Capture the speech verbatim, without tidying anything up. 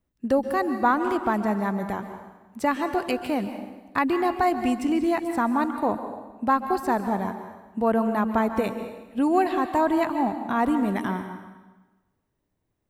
ᱫᱳᱠᱟᱱ ᱵᱟᱝᱞᱮ ᱯᱟᱸᱡᱟ ᱧᱟᱢ ᱮᱫᱟ ᱡᱟᱦᱟᱸ ᱫᱚ ᱮᱠᱷᱮᱱ ᱟᱹᱰᱤ ᱱᱟᱯᱟᱭ ᱵᱤᱡᱽᱞᱤ ᱨᱮᱭᱟᱜ ᱥᱟᱢᱟᱱ ᱠᱚ ᱵᱟᱠᱚ ᱥᱟᱨᱵᱷᱟᱨᱟ, ᱵᱚᱨᱚᱝ ᱱᱟᱯᱟᱭ ᱛᱮ ᱨᱩᱣᱟᱹᱲ ᱦᱟᱛᱟᱣ ᱨᱮᱭᱟᱜ ᱦᱚᱸ ᱟᱹᱨᱤ ᱢᱮᱱᱟᱜᱼᱟ ᱾